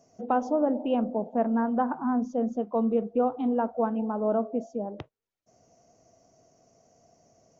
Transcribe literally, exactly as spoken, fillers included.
Con el paso del tiempo, Fernanda Hansen se convirtió en la coanimadora oficial.